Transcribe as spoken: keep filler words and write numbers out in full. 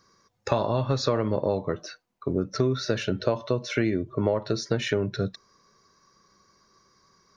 Tá áthas orm a fhógairt go bhfuil tús leis an t-ochtó tríú Comórtas Náisiúnta